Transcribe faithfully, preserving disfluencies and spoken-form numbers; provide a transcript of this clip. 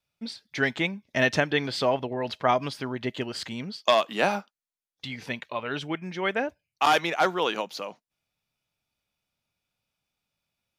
drinking, and attempting to solve the world's problems through ridiculous schemes? Uh, yeah. Do you think others would enjoy that? I mean, I really hope so.